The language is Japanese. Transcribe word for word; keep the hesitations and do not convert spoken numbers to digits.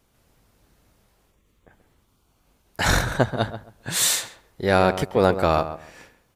いやー、結構なんか、